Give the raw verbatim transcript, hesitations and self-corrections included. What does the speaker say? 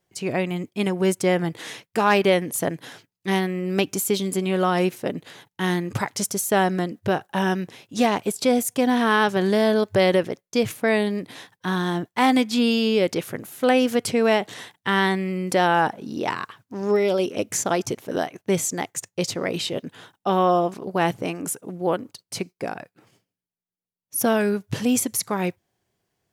to your own in, inner wisdom and guidance and and make decisions in your life and and practice discernment. But um yeah, it's just gonna have a little bit of a different um energy, a different flavor to it, and uh yeah really excited for that this next iteration of where things want to go. So please subscribe